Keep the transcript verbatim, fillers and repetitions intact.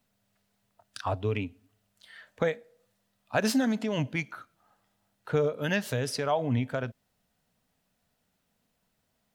A dori. Păi, haideți să ne amintim un pic că în Efes erau unii care